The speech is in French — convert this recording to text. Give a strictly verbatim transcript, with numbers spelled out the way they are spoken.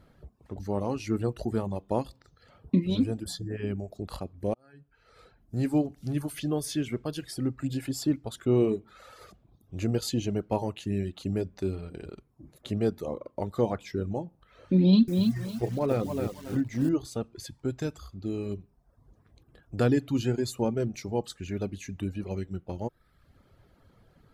Donc voilà, je viens de trouver un appart, je Oui. viens de signer mon contrat de bail. Niveau, niveau financier, je vais pas dire que c'est le plus difficile parce que Dieu merci, j'ai mes parents qui, qui m'aident euh, qui m'aident euh, encore actuellement. Oui. Pour moi, la- le plus dur, ça- c'est peut-être de d'aller tout gérer soi-même, tu vois, parce que j'ai eu l'habitude de vivre avec mes parents.